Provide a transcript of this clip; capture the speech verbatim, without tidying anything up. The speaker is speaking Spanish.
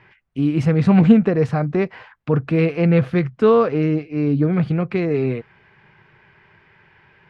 Y, y se me hizo muy interesante porque en efecto, eh, eh, yo me imagino que